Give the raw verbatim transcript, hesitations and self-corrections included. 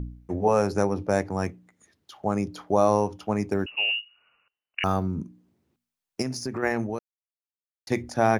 It was. That was back in like twenty twelve, twenty thirteen. Um, Instagram was TikTok.